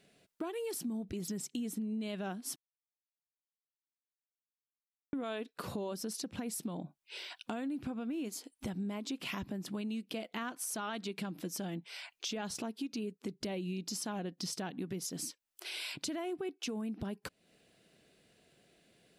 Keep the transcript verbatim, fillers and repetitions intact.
Running a small business is never small. The road calls us to play small. Only problem is the magic happens when you get outside your comfort zone, just like you did the day you decided to start your business. Today we're joined by